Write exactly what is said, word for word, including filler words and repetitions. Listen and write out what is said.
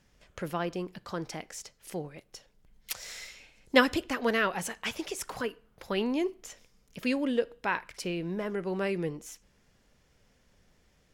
providing a context for it. Now, I picked that one out as I think it's quite poignant. If we all look back to memorable moments,